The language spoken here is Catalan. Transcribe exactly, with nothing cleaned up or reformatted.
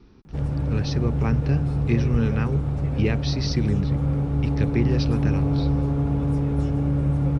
La seva planta és una nau i absis cilíndric i capelles laterals.